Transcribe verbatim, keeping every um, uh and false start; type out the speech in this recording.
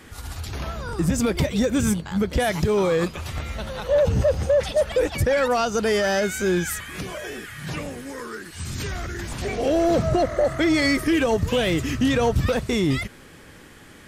Is this Macaque? Yeah, this is Macaque doing. Terrorizing their asses. Don't worry. Oh, he, he don't play. He don't play.